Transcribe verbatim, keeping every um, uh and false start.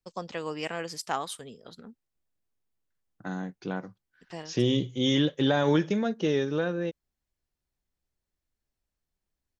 contra el gobierno de los Estados Unidos, ¿no? Ah, claro. Claro. Sí, y l- la última que es la de